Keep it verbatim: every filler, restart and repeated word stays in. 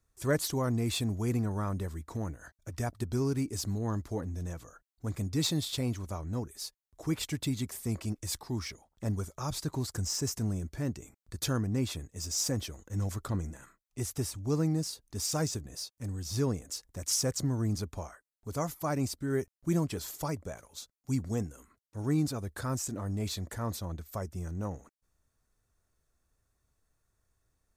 Threats to our nation waiting around every corner. Adaptability is more important than ever. When conditions change without notice, quick strategic thinking is crucial. And with obstacles consistently impending, determination is essential in overcoming them. It's this willingness, decisiveness, and resilience that sets Marines apart. With our fighting spirit, we don't just fight battles, we win them. Marines are the constant our nation counts on to fight the unknown.